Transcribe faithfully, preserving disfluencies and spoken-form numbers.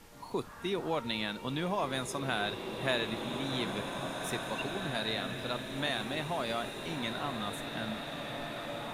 sjuttio i ordningen. Och nu har vi en sån här här är ditt liv situation här igen. För att med mig har jag ingen annans än